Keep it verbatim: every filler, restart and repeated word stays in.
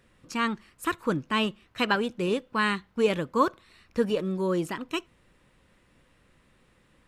trang, sát khuẩn tay, khai báo y tế qua quy rờ code, thực hiện ngồi giãn cách